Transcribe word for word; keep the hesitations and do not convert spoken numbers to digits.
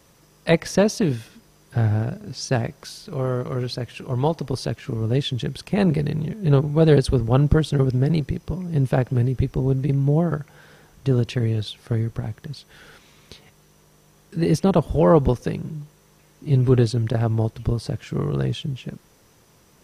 excessive uh, sex or or sexual or multiple sexual relationships can get in you. You know, whether it's with one person or with many people. In fact, many people would be more deleterious for your practice. It's not a horrible thing in Buddhism to have multiple sexual relationships.